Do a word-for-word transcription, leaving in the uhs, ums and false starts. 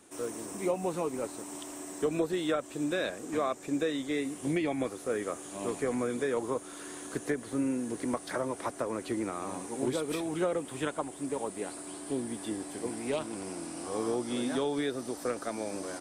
여기는. 연못은 어디 갔어? 연못이 이 앞인데, 이 앞인데 이게 분명히 연못이었어, 여기가. 어. 이렇게 연못인데 여기서 그때 무슨 뭐 막 자란 거 봤다거나 기억이 나. 어, 우리가 그럼 우리가 그럼 도시락 까먹은 데가 어디야? 여기 위지. 여기 위야? 음. 여기 여 위에서 독서랑 까먹은 거야.